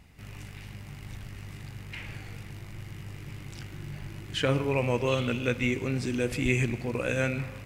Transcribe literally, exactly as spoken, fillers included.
شهر رمضان الذي أنزل فيه القرآن